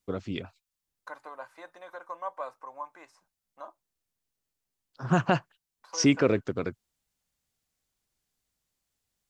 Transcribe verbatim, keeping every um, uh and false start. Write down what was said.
Geografía. Cartografía tiene que ver con mapas por One Piece, ¿no? Puede Sí, ser. correcto, correcto.